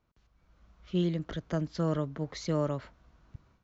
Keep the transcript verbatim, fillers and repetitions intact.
фильм про танцоров боксеров